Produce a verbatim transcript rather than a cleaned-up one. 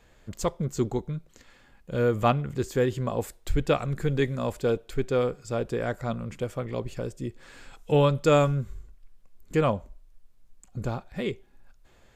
Zocken zu gucken. Äh, wann, das werde ich immer auf Twitter ankündigen, auf der Twitter-Seite Erkan und Stefan, glaube ich, heißt die. Und ähm, genau. Und da, hey,